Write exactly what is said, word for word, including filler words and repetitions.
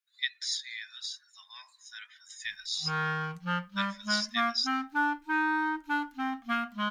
Yettes yid-s dɣa terfed tides. Terfed s tides.